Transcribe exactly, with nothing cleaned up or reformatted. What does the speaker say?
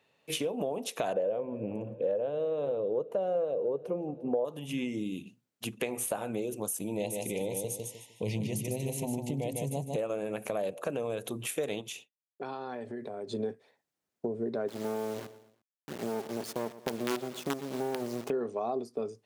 Tinha um monte, cara. Era, era outra, outro modo de, de pensar mesmo, assim, né? As crianças. Hoje em dia as crianças já são muito imersas na tela, né? Naquela época não, era tudo diferente. Ah, é verdade, né? Pô, verdade. Na, na nossa pandemia a gente tinha nos intervalos das,